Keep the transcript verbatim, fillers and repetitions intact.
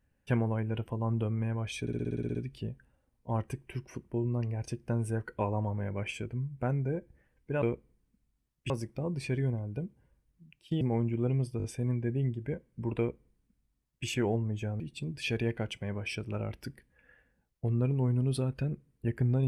Hakem olayları falan dönmeye başladı dedi ki artık Türk futbolundan gerçekten zevk alamamaya başladım. Ben de biraz birazcık daha dışarı yöneldim. Ki oyuncularımız da senin dediğin gibi burada bir şey olmayacağını için dışarıya kaçmaya başladılar artık. Onların oyununu zaten yakından